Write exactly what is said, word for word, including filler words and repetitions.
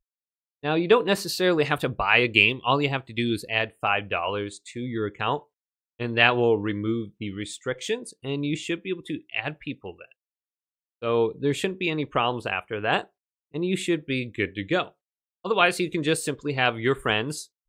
Now, you don't necessarily have to buy a game. All you have to do is add five dollars to your account, and that will remove the restrictions, and you should be able to add people then. So there shouldn't be any problems after that, and you should be good to go. Otherwise, you can just simply have your friends